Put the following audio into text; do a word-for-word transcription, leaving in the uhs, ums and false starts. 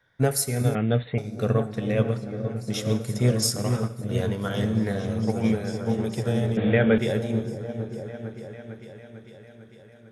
نفسي أنا عن نفسي جربت اللعبة مش من كتير الصراحة، يعني مع إن رغم رغم كده يعني اللعبة دي قديمة.